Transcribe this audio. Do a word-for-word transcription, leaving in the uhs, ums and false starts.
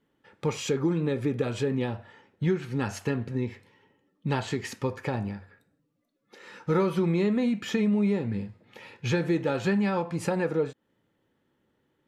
poszczególne wydarzenia już w następnych naszych spotkaniach. Rozumiemy i przyjmujemy, że wydarzenia opisane w rozdziale